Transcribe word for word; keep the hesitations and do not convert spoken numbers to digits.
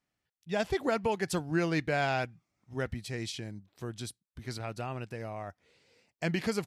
Yeah, I think Red Bull gets a really bad reputation for just because of how dominant they are. And because of